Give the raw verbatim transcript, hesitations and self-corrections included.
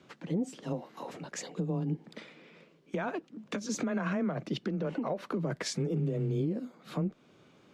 auf Prenzlau aufmerksam geworden? Ja, das ist meine Heimat. Ich bin dort aufgewachsen in der Nähe von